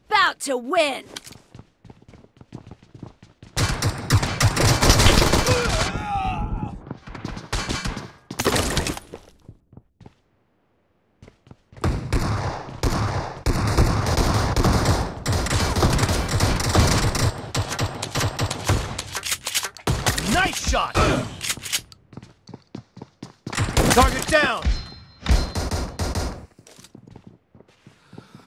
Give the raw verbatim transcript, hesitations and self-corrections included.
about to win! Nice shot! Target down!